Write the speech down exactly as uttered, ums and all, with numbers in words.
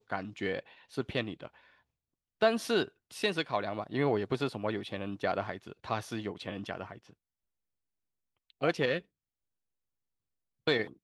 感觉是骗你的。但是现实考量嘛，因为我也不是什么有钱人家的孩子，他是有钱人家的孩子，而且对